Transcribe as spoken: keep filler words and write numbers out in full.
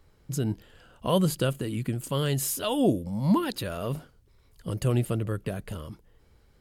and all the stuff that you can find so much of on Tony Funderburk dot com.